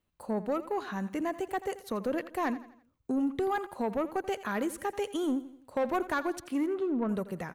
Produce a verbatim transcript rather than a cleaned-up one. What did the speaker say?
ᱠᱷᱚᱵᱚᱨ ᱠᱚ ᱦᱟᱱᱛᱮ ᱱᱟᱛᱮ ᱠᱟᱛᱮ ᱥᱚᱫᱚᱨᱮᱫ ᱠᱟᱱ ᱩᱢᱴᱟᱹᱣᱟᱱ ᱠᱷᱚᱵᱚᱨ ᱠᱚᱛᱮ ᱟᱹᱲᱤᱥ ᱠᱟᱛᱮ ᱤᱧ ᱠᱷᱚᱵᱚᱨ ᱠᱟᱜᱚᱡᱽ ᱠᱤᱨᱤᱧ ᱜᱤᱧ ᱵᱚᱱᱫᱚ ᱠᱮᱫᱟ ᱾